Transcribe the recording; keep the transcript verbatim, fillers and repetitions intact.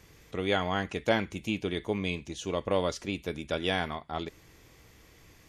Troviamo anche tanti titoli e commenti sulla prova scritta di italiano alle